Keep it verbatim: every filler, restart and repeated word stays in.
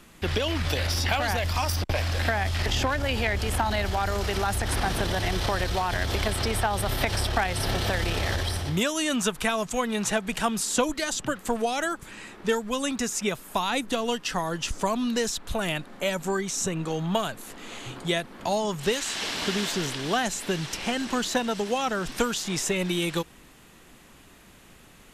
to build this. How Correct. Is that cost effective? Correct. Shortly here, desalinated water will be less expensive than imported water because desal is a fixed price for thirty years. Millions of Californians have become so desperate for water, they're willing to see a five dollar charge from this plant every single month. Yet all of this produces less than ten percent of the water thirsty San Diego